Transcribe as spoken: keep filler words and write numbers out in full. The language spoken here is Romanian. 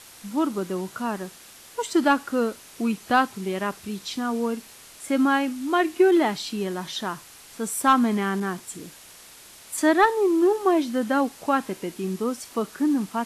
vorbă de ocară. Nu știu dacă uitatul era pricina, ori se mai marghiolea și el așa, să samene a nație. Țăranii nu mai își dădeau coate pe dindos, făcând în fața